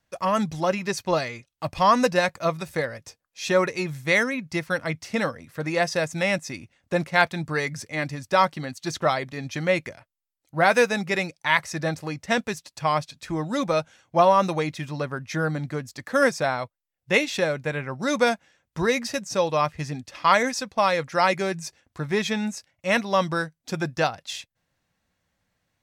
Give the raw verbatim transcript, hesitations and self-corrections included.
on bloody display upon the deck of the Ferret showed a very different itinerary for the S S Nancy than Captain Briggs and his documents described in Jamaica. Rather than getting accidentally tempest-tossed to Aruba while on the way to deliver German goods to Curaçao, they showed that at Aruba, Briggs had sold off his entire supply of dry goods, provisions, and lumber to the Dutch.